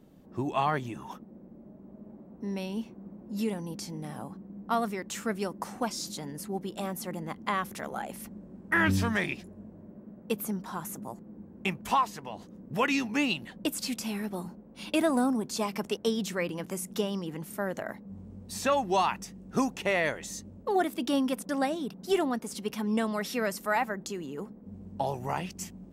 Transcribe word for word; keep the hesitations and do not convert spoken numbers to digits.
Who are you? Me? You don't need to know. All of your trivial questions will be answered in the afterlife. Answer me! It's impossible. Impossible? What do you mean? It's too terrible. It alone would jack up the age rating of this game even further. So what? Who cares? What if the game gets delayed? You don't want this to become No More Heroes forever, do you? All right.